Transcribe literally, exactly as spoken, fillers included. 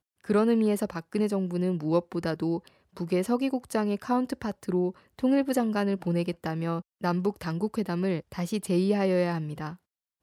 그런 의미에서 박근혜 정부는 무엇보다도 북의 서기국장의 카운트파트로 통일부 장관을 보내겠다며 남북 당국회담을 다시 제의하여야 합니다.